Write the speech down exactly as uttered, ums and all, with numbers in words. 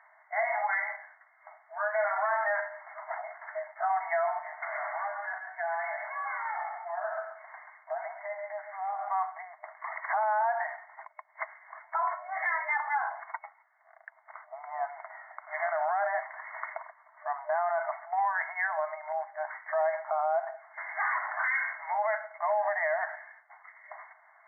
Anyway, we're going to run this Antonio over this guy. Let me tell you this one about the cod. Oh, you're on that road. And you're going to run it from down at the floor here. Let me move this tripod. Move it over there.